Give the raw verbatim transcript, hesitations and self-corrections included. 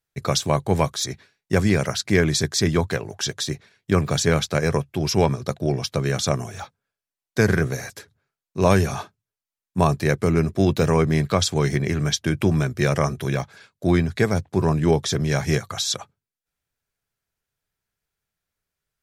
Ne kasvaa kovaksi ja vieraskieliseksi jokellukseksi, jonka seasta erottuu suomelta kuulostavia sanoja. Terveet, laja. Maantiepölyn puuteroimiin kasvoihin ilmestyy tummempia rantuja kuin kevätpuron juoksemia hiekassa.